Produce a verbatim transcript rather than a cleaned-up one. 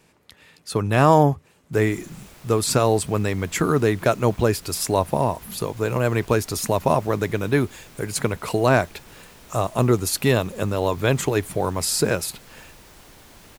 So now they those cells, when they mature, they've got no place to slough off. So if they don't have any place to slough off, what are they going to do? They're just going to collect uh, under the skin, and they'll eventually form a cyst.